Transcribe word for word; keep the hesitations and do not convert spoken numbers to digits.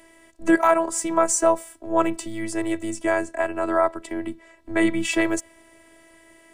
There, I don't see myself wanting to use any of these guys at another opportunity. Maybe Sheamus